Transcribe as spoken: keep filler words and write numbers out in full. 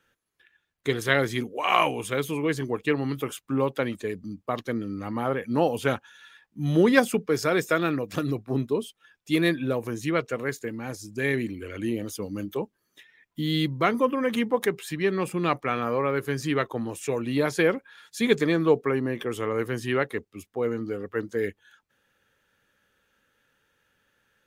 que les haga decir, wow, o sea, estos güeyes en cualquier momento explotan y te parten en la madre. No, o sea, muy a su pesar están anotando puntos, tienen la ofensiva terrestre más débil de la liga en este momento, y van contra un equipo que, si bien no es una aplanadora defensiva como solía ser, sigue teniendo playmakers a la defensiva que pues pueden de repente